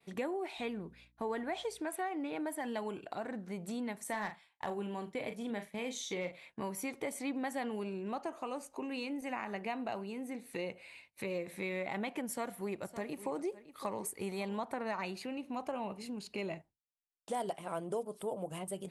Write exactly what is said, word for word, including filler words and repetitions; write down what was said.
الجو حلو. هو الوحش مثلا ان هي مثلا لو الارض دي نفسها او المنطقة دي ما فيهاش مواسير تسريب مثلا، والمطر خلاص كله ينزل على جنب او ينزل في في في اماكن صرف ويبقى الطريق فاضي خلاص، هي المطر عايشوني في مطر وما فيش مشكلة. لا لا، عندهم الطرق مجهزه